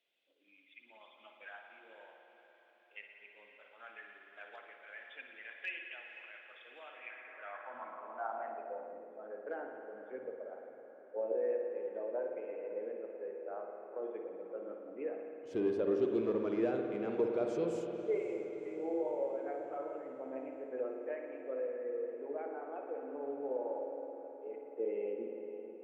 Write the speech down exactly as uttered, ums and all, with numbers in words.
hicimos un operativo este, con personal de la Guardia de Prevención y de la Fecha, un refuerzo de guardia, que trabajó mancomunadamente con personal de tránsito, ¿no es cierto?, para poder eh, lograr que el evento se desarrolle con total normalidad. ¿Se desarrolló con normalidad en ambos casos? Sí, sí hubo en algunos algunos inconvenientes, pero técnico del lugar nada más, pero no hubo este,